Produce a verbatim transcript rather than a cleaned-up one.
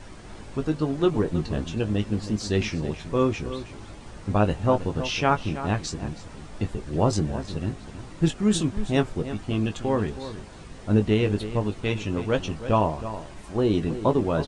with the deliberate intention of making sensational exposures, and by the help of a shocking accident, if it was an accident, his gruesome pamphlet became notorious. On the day of its publication, a wretched dog, flayed and otherwise